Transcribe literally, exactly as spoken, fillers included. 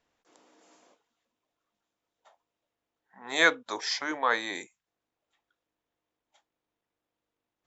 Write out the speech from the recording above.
нет души моей